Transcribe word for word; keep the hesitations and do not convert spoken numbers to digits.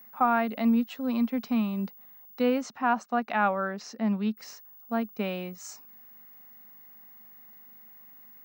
pied, and mutually entertained. Days passed like hours, and weeks like days.